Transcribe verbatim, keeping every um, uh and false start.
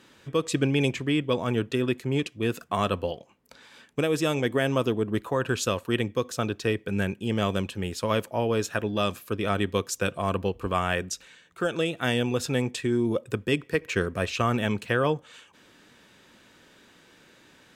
Books you've been meaning to read while on your daily commute with Audible. When I was young, my grandmother would record herself reading books onto tape and then email them to me, so I've always had a love for the audiobooks that Audible provides. Currently, I am listening to The Big Picture by Sean M. Carroll.